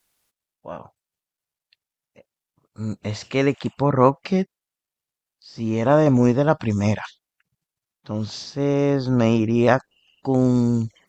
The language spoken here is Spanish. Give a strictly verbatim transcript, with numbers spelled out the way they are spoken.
Wow. Mm, Es que el equipo Rocket sí era de muy de la primera. Entonces me iría con